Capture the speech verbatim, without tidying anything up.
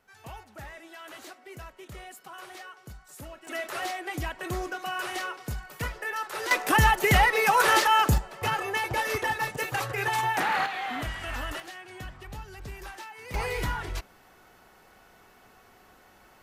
बैरियां ने छब्बी दा की केस पा लिया सोचदे पए ने जट नूं दबा लिया कट्टना भुलेखा अज ए भी होना दा करने गली दे विच टकरे मित्तरां ने लैनी अज मुੱਲ दी लड़ाई